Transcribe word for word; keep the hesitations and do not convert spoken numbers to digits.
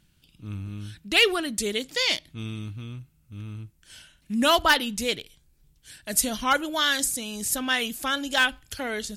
Mm-hmm. They would have did it then. Mm-hmm. Mm-hmm. Nobody did it until Harvey Weinstein. Somebody finally got courage